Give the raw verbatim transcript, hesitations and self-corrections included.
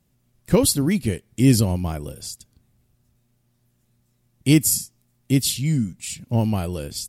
Costa Rica is on my list. It's it's huge on my list.